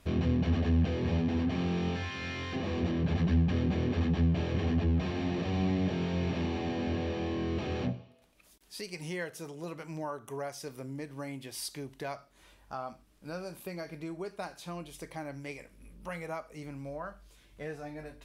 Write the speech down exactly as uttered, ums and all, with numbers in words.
So you can hear it's a little bit more aggressive. The mid-range is scooped up. Um, another thing I can do with that tone, just to kind of make it, bring it up even more, is I'm going to